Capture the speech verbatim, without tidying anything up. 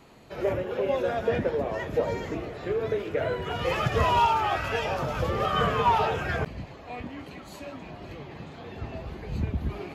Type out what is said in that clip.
Running in the second last place, the two amigos. Oh, you can send it.